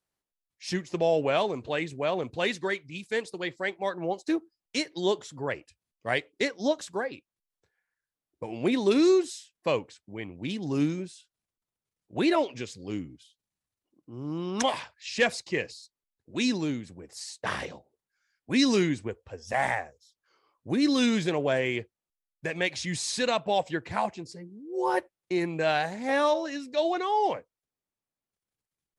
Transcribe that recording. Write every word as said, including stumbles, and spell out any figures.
shoots the ball well and plays well and plays great defense the way Frank Martin wants to, it looks great, right? It looks great. But when we lose, folks, when we lose, we don't just lose. Mwah, chef's kiss. We lose with style. We lose with pizzazz. We lose in a way that makes you sit up off your couch and say, what in the hell is going on?